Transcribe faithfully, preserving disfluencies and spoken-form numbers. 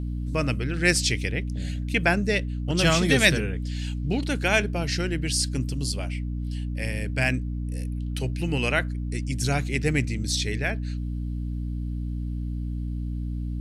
bana böyle res çekerek evet. ki ben de ona Canı bir şey demedim. Burada galiba şöyle bir sıkıntımız var. Ee, ben e, toplum olarak e, idrak edemediğimiz şeyler